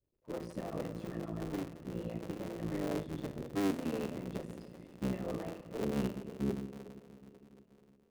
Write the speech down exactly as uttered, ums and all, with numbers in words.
were so instrumental in like me and beginning my relationship with Rosie and just, you know, like really